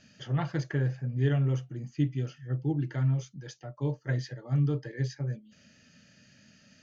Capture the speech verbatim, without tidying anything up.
personajes que defendieron los principios republicanos destacó Fray Servando Teresa de Mier.